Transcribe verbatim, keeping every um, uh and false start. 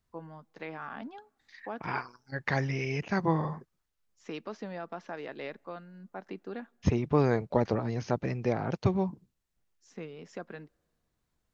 como tres años, cuatro. Ah, caleta, po. Sí, pues si mi papá sabía leer con partitura. Sí, pues en cuatro años se aprende harto, po. Sí, se aprendió.